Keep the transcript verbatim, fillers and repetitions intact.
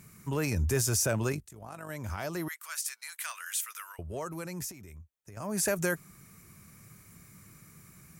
Assembly and disassembly to honoring highly requested new colors for their award-winning seating, they always have their